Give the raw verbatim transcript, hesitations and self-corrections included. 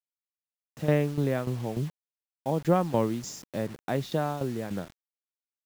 Tang Liang Hong Audra Morrice and Aisyah Lyana